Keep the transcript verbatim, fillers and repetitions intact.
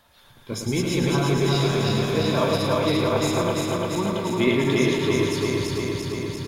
Das Mädchen hatte sich eine fette aus Papier gebastelt und wedelte sich los.